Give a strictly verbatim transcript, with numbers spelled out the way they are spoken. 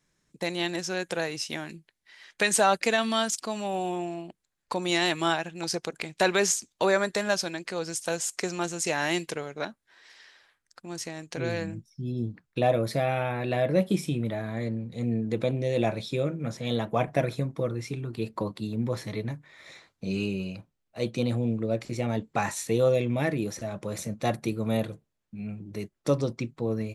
tenían eso de tradición. Pensaba que era más como comida de mar, no sé por qué. Tal vez, obviamente en la zona en que vos estás, que es más hacia adentro, ¿verdad? Como hacia adentro Eh, del... sí, claro, o sea, la verdad es que sí, mira, en, en- depende de la región, no sé, en la cuarta región, por decirlo, que es Coquimbo, Serena, eh, ahí tienes un lugar que se llama el Paseo del Mar y, o sea, puedes sentarte y comer mm, de todo tipo